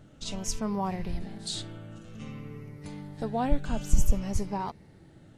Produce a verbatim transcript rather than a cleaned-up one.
from water damage. The water cop system has a valve